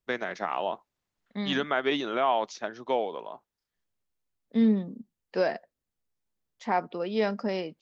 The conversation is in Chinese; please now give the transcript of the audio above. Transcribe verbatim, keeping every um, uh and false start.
杯奶茶了，一人嗯买杯饮料，钱是够的了。嗯，对，差不多，一人可以